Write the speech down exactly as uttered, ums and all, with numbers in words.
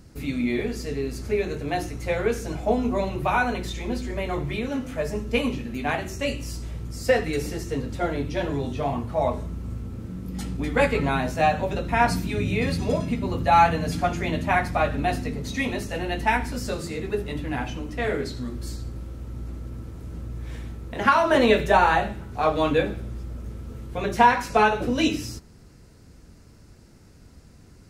few years, it is clear that domestic terrorists and homegrown violent extremists remain a real and present danger to the United States, said the Assistant Attorney General John Carlin. We recognize that over the past few years, more people have died in this country in attacks by domestic extremists than in attacks associated with international terrorist groups. And how many have died, I wonder, from attacks by the police?